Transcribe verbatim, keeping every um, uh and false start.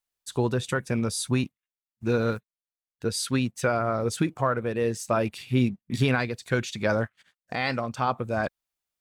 school district. And the sweet, the, the sweet, uh, the sweet part of it is like he, he and I get to coach together. And on top of that,